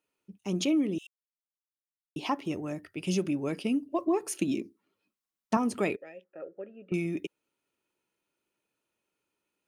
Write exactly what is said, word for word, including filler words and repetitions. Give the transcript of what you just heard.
And generally be happy at work because you'll be working what works for you. Sounds great, right? But what do you do